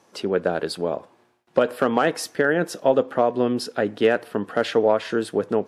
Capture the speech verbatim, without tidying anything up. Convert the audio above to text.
with that as well. But from my experience, all the problems I get from pressure washers with no